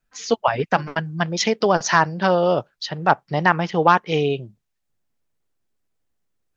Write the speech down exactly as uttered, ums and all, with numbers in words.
สวยแต่มันมันไม่ใช่ตัวฉันเธอฉันแบบแนะนำให้เธอวาดเอง